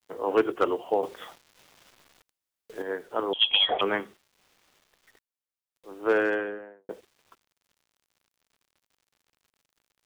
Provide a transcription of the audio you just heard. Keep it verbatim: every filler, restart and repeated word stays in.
הוריד את הלוחות. על ראשונים. ו...